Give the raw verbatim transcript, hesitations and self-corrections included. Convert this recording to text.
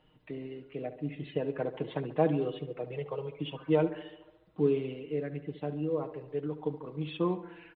de que la crisis sea de carácter sanitario, sino también económico y social, pues era necesario atender los compromisos